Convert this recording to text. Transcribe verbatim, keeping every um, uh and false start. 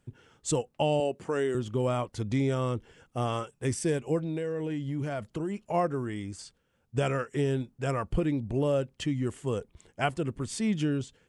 So all prayers go out to Deion. Uh, they said ordinarily you have three arteries that are in that are putting blood to your foot. After the procedures,